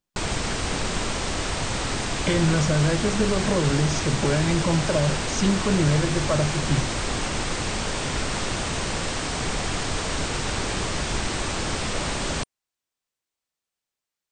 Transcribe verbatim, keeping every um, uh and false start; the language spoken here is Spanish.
En las agallas de los robles se pueden encontrar cinco niveles de paracaidismo.